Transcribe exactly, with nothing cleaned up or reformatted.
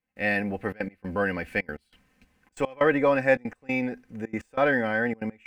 and will prevent me from burning my fingers. So I've already gone ahead and cleaned the soldering iron. You want to make